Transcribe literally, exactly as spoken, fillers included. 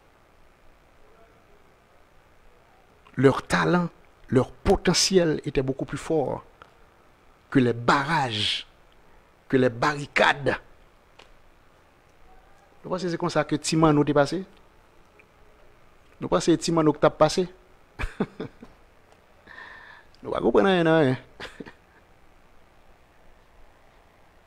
Leur talent, leur potentiel était beaucoup plus fort que les barrages, que les barricades. Vous pensez que c'est comme ça que Timano est passé? Vous pensez que Timano est passé? Nous ne comprenons rien.